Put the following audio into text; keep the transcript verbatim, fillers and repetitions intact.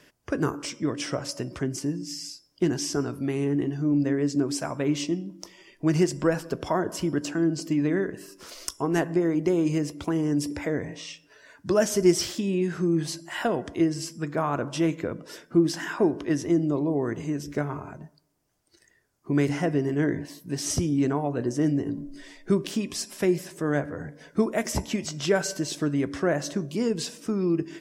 Put not your trust in princes, in a son of man in whom there is no salvation. When his breath departs, he returns to the earth. On that very day, his plans perish. Blessed is he whose help is the God of Jacob, whose hope is in the Lord his God, who made heaven and earth, the sea and all that is in them, who keeps faith forever, who executes justice for the oppressed, who gives food